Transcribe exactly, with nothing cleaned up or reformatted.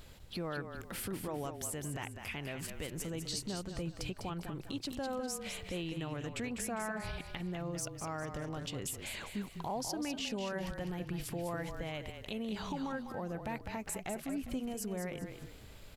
your fruit roll-ups in that kind of bin. So they just know that they take one from each of those, they know where the drinks are, and those are their lunches. We also made sure the night before that any homework or their backpacks, everything is where it